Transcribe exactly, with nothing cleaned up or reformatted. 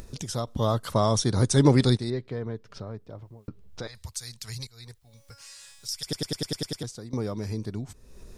Apparat quasi, da hat es immer wieder Ideen gegeben, hat gesagt, einfach mal zehn Prozent weniger reinpumpen. Das geht ja immer, ja, wir haben den auf.